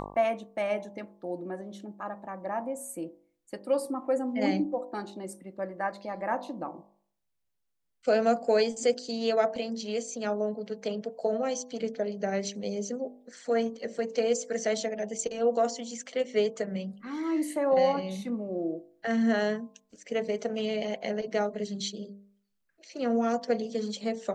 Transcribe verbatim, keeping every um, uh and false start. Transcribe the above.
pede, pede o tempo todo, mas a gente não para para agradecer. Você trouxe uma coisa muito É. importante na espiritualidade, que é a gratidão. Foi uma coisa que eu aprendi, assim, ao longo do tempo com a espiritualidade mesmo, foi, foi ter esse processo de agradecer. Eu gosto de escrever também. Ah, isso é É, ótimo! aham, escrever também é, é legal pra gente, enfim, é um ato ali que a gente reforça.